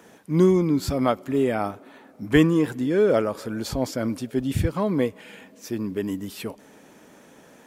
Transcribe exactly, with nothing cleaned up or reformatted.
Nous, nous sommes appelés à bénir Dieu. Alors le sens est un petit peu différent, mais c'est une bénédiction.